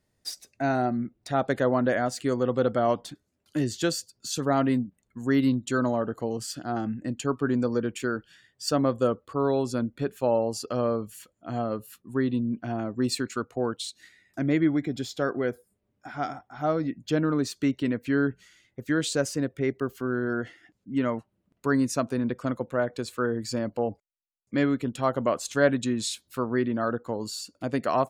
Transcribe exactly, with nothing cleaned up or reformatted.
Um, topic I wanted to ask you a little bit about is just surrounding reading journal articles, um, interpreting the literature, some of the pearls and pitfalls of of reading uh, research reports. And maybe we could just start with how, how, generally speaking, if you're if you're assessing a paper for, you know, bringing something into clinical practice, for example, maybe we can talk about strategies for reading articles. I think